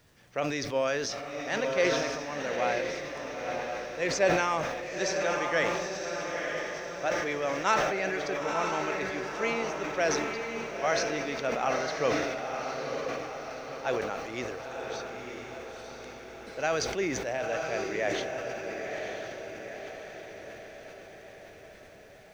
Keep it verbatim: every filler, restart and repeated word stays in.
from these boys, and occasionally from one of their wives. They've said, now, this is going to be great. But we will not be interested for one moment if you freeze the present Varsity Glee Club out of this program. I would not be either, of course. But I was pleased to have that kind of reaction.